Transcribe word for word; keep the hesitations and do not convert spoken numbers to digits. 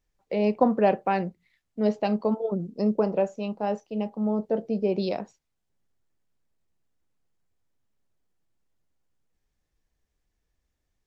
eh, comprar pan. No es tan común. Encuentras así en cada esquina como tortillerías.